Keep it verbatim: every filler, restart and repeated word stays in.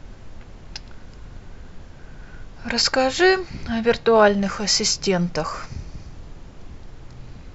расскажи о виртуальных ассистентах